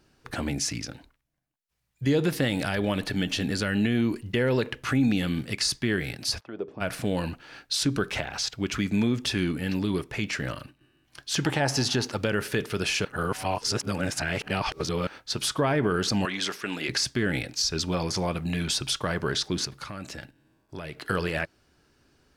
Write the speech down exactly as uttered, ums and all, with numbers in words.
coming season. The other thing I wanted to mention is our new Derelict Premium experience through the platform Supercast, which we've moved to in lieu of Patreon. Supercast is just a better fit for the show. Subscribers, a more user-friendly experience, as well as a lot of new subscriber-exclusive content, like early access